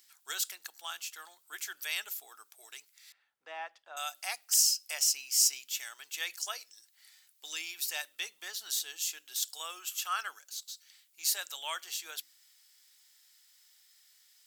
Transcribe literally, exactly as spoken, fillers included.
Risk and Compliance Journal, Richard Vandeford reporting that uh, ex-S E C Chairman Jay Clayton believes that big businesses should disclose China risks. He said the largest U S